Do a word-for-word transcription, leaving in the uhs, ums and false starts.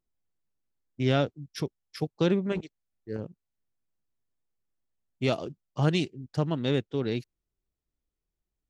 Ya çok çok garibime gitti ya. Ya hani tamam, evet, doğru.